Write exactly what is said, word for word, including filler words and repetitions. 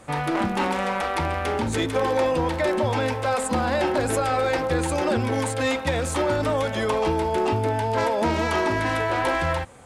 Si todo lo que comentas la gente sabe que es un embuste y que sueno yo.